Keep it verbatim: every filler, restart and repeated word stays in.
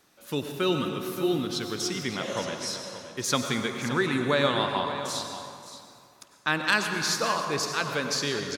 Fulfillment, the fullness of receiving that promise, is something that can really weigh on our hearts. And as we start this Advent series,